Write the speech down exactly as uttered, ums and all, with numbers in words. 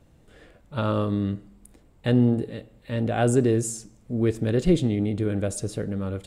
Um, and, and as it is with meditation, you need to invest a certain amount of